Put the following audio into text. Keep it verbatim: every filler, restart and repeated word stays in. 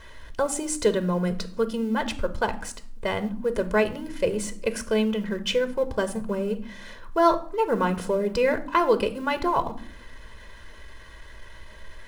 Elsie stood a moment, looking much perplexed, then, with a brightening face, exclaimed in her cheerful, pleasant way, "Well, never mind, Flora dear, I will get you my doll."